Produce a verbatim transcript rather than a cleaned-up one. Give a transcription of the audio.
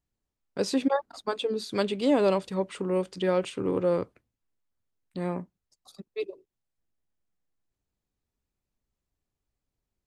Weißt du, ich meine, also manche müssen, manche gehen ja dann auf die Hauptschule oder auf die Realschule oder ja.